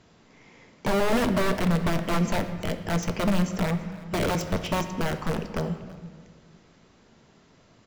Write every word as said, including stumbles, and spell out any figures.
They will not buy an appliance at a second-hand store that is purchased by a collector.